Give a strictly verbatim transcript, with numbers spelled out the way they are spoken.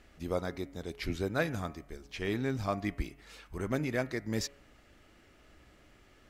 Դիվանագետները չուզենային հանդիպել, չէին էլ հանդիպի, ուրեմն իրանք այդ մեզ